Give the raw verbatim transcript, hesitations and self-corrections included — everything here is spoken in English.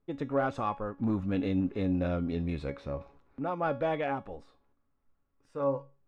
into grasshopper movement in in um, in music, so not my bag of apples. So